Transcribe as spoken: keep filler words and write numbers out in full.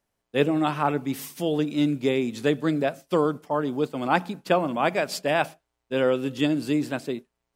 They don't know how to be fully engaged. They bring that third party with them. And I keep telling them, I got staff that are the Gen Zs, and I say,